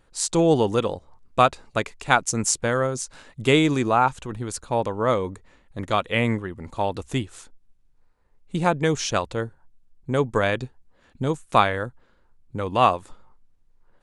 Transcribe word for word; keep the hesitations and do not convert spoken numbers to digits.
stole a little, but, like cats and sparrows, gaily laughed when he was called a rogue, and got angry when called a thief. He had no shelter, no bread, no fire, no love.